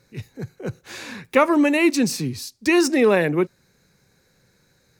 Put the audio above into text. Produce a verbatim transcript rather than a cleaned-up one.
Government agencies, Disneyland would...